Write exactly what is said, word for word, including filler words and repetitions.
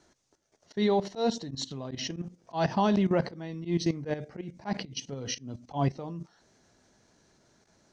For your first installation, I highly recommend using their pre-packaged version of Python.